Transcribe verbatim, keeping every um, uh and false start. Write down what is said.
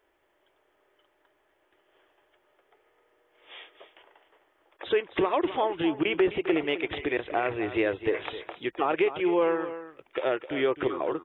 So in Cloud Foundry, we basically make experience as easy as this. You target your uh, to your cloud,